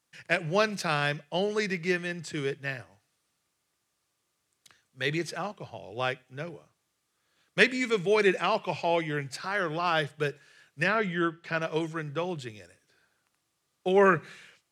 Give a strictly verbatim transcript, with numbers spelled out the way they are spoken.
at one time only to give into it now. Maybe it's alcohol, like Noah. Maybe you've avoided alcohol your entire life, but now you're kind of overindulging in it. Or